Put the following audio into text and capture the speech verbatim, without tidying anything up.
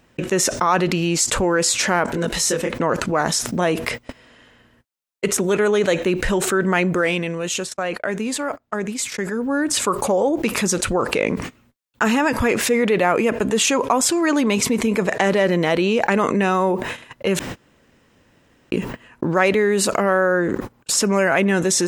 this oddities tourist trap in the Pacific Northwest. Like, it's literally like they pilfered my brain and was just like, are these are, are these trigger words for Cole? Because it's working. I haven't quite figured it out yet, but the show also really makes me think of Ed, Edd and Eddy. I don't know if writers are similar. I know this is